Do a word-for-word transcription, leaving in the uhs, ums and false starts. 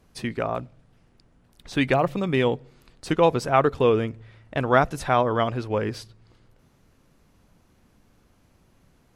to God. So he got up from the meal, took off his outer clothing, and wrapped a towel around his waist.